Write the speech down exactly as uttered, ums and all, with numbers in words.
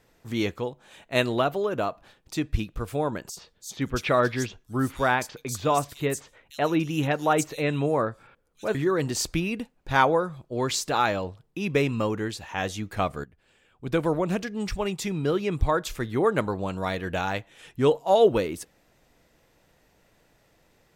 vehicle and level it up to peak performance. Superchargers, roof racks, exhaust kits, L E D headlights, and more. Whether you're into speed, power, or style, eBay Motors has you covered. With over one hundred twenty-two million parts for your number one ride or die, you'll always